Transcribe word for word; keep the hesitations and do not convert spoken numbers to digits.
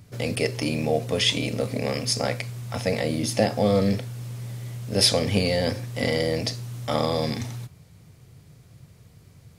and get the more bushy looking ones. Like I think I used that one, this one here, and um,